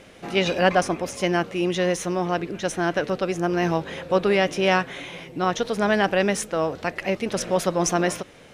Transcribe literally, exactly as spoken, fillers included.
Tiež rada som poctená tým, že som mohla byť účastná tohto významného podujatia. No a čo to znamená pre mesto? Tak aj týmto spôsobom sa mesto